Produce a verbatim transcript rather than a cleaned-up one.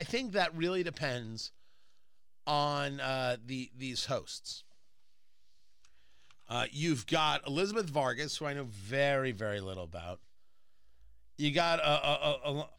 I think that really depends on uh, the these hosts. Uh, you've got Elizabeth Vargas, who I know very, very little about. You got a, a, a,